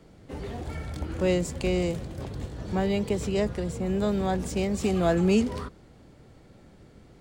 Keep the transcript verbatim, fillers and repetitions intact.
Pues que más bien que siga creciendo, no al cien, sino al mil.